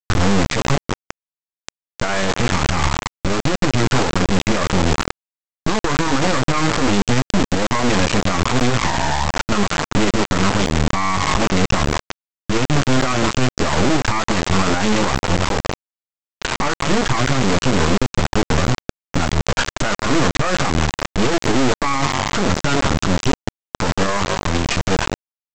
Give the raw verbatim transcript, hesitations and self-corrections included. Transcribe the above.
可能也吃亏。在职场上，有些事情是我们必须要注意的。如果说没有将这么一些细节方面的事项处理好，那么也就可能会引发蝴蝶效应，也就是让一些小误差变成了难以挽回的后果。而职场上也是有一个小规则的，那就是在朋友圈上面，也许一发正三等信息，否则容易吃亏。